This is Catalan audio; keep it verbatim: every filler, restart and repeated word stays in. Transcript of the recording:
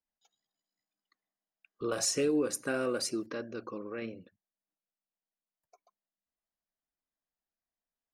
La seu està a la ciutat de Coleraine.